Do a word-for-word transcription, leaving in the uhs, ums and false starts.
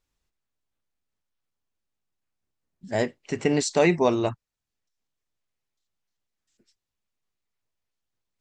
لعبت تنس طيب ولا؟